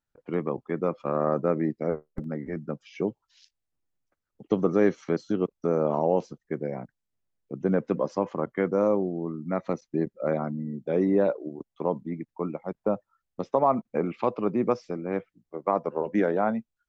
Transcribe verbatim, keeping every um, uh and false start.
أتربة وكده، فده بيتعبنا جدا في الشغل، وبتفضل زي في صيغة آه، عواصف كده يعني. الدنيا بتبقى صفرة كده، والنفس بيبقى يعني ضيق، والتراب بيجي في كل حتة. بس طبعا الفترة دي بس اللي هي في- بعد الربيع يعني